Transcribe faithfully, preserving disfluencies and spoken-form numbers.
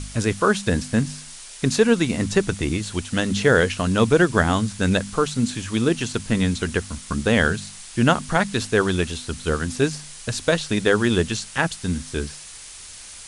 As a first instance, consider the antipathies which men cherish on no better grounds than that persons whose religious opinions are different from theirs do not practice their religious observances, especially their religious abstinences.